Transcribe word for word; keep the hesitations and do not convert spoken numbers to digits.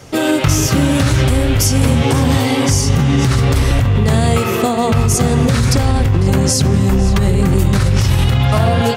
Looks through empty eyes. Night falls and the darkness remains.